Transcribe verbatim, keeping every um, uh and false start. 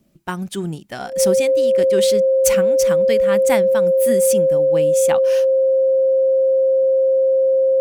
帮助你的。首先第一个就是常常对他绽放自信的微笑。